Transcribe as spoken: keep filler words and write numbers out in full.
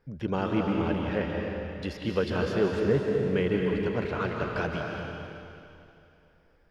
دماغی بیماری ہے جس کی وجہ سے اس نے میرے کرتے پر رال ٹپکا دی۔